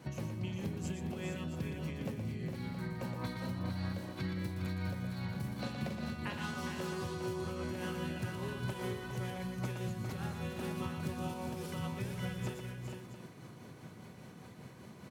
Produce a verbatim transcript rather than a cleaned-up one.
Music will forgive you. Out on the road or down an old track, just driving in my car with my best friends.